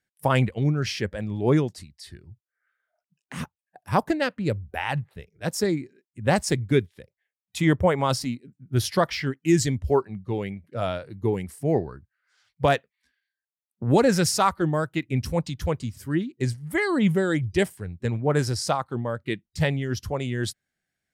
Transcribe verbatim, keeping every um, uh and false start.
find ownership and loyalty to, how, how can that be a bad thing? That's a that's a good thing. To your point, Masi, the structure is important going uh, going forward. But what is a soccer market in twenty twenty-three is very, very different than what is a soccer market ten years, twenty years,